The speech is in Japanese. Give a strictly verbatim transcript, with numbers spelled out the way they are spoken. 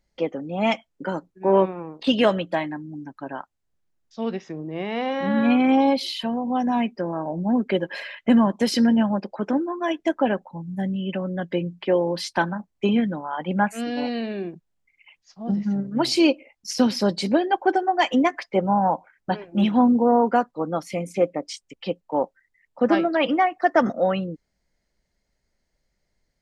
けどね、学校、うん、企業みたいなもんだから。そうですよね。ねえ、しょうがないとは思うけど、でも私もね、ほんと子供がいたからこんなにいろんな勉強をしたなっていうのはありますね。うん、そうですよね。うん、もし、そうそう、自分の子供がいなくても、まあ、うんうん、日本語学校の先生たちって結構、子供がいない方も多いん